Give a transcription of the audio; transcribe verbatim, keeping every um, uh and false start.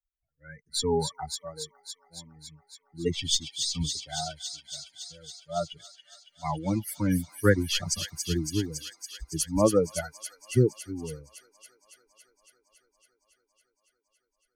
right? So I started forming relationships with some of the guys who got the sales project. My one friend, Freddie, shouts out to Freddie Wheeler, his mother got killed through a